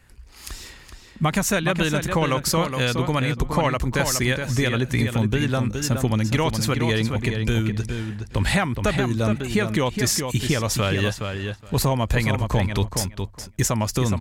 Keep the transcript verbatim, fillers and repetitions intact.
Man kan sälja man kan bilen sälja till Carla också. också. Då går man in på carla punkt se, delar lite info om bilen. Sen får man en gratis värdering och ett bud. De hämtar bilen helt gratis i hela Sverige. Och så har man pengarna på kontot i samma stund.